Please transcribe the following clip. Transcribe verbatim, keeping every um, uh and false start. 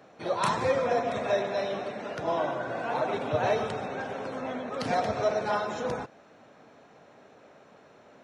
यो आफै एउटा गीतलाई चाहिँ म हार्दिक बधाई ज्ञापन गर्न चाहन्छु।